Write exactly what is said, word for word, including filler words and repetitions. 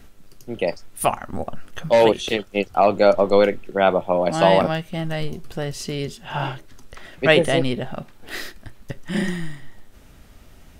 Okay. Farm one. Complete. Oh shit! I'll go. I'll go to grab a hoe. I why, saw one. Why can't I place seeds? Oh, right, I need a hoe.